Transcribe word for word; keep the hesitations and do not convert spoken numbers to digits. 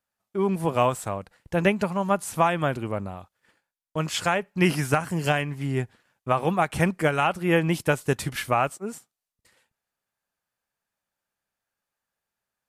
irgendwo raushaut, dann denkt doch nochmal zweimal drüber nach. Und schreibt nicht Sachen rein wie, warum erkennt Galadriel nicht, dass der Typ schwarz ist?